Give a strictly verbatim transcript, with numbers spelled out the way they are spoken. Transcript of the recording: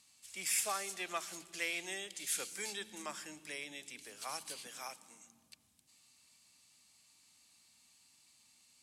Die Feinde machen Pläne, die Verbündeten machen Pläne, die Berater beraten.